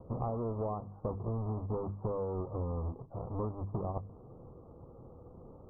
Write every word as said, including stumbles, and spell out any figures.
I will watch like Andrew J. Shea and uh, Emergency Office.